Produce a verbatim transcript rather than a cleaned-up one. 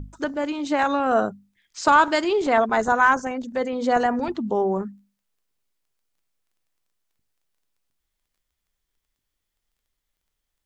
da berinjela, só a berinjela, mas a lasanha de berinjela é muito boa.